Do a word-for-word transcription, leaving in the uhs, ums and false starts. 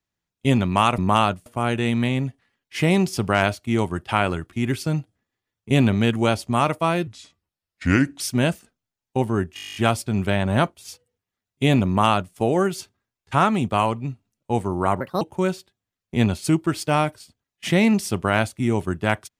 In the Mod Modified A main, Shane Sabraski over Tyler Peterson. In the Midwest Modified, Jake Smith over Justin Van Epps. In the Mod fours, Tommy Bowden over Robert Hultquist. In the Super Stocks, Shane Sabraski over Dex